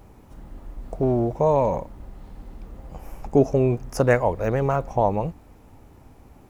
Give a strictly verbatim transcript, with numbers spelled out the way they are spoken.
กูก็กูคงแสดงออกได้ไม่มากพอมั้ง